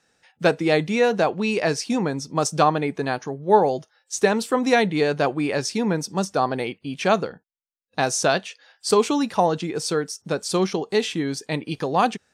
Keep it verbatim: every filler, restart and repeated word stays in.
That the idea that we as humans must dominate the natural world stems from the idea that we as humans must dominate each other. As such, social ecology asserts that social issues and ecological